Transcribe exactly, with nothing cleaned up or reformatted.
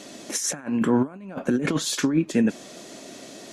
Sand running up the little street in the